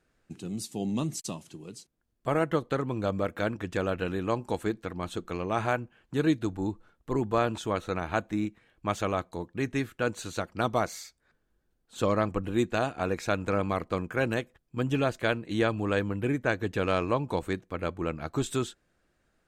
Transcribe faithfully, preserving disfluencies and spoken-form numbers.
For months afterwards. Para dokter menggambarkan gejala dari long COVID termasuk kelelahan, nyeri tubuh, perubahan suasana hati, masalah kognitif, dan sesak napas. Seorang penderita, Alexandra Marton Krenek, menjelaskan ia mulai menderita gejala long COVID pada bulan Agustus.